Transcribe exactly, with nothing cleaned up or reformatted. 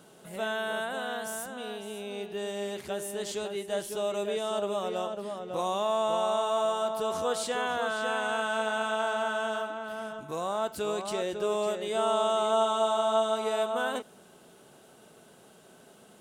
نفس میده. خسته شدی دستا رو بیار بالا، با تو خوشم، با تو که دنیای من